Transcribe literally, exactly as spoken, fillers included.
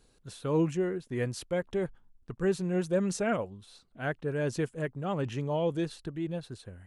The soldiers, the inspector, the prisoners themselves acted as if acknowledging all this to be necessary.